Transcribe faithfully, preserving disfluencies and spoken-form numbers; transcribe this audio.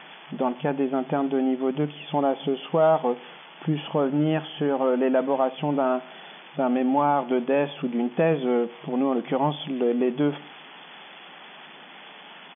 dans le cadre des internes de niveau deux qui sont là ce soir, plus revenir sur l'élaboration d'un, d'un mémoire de D E S ou d'une thèse, pour nous en l'occurrence le, les deux.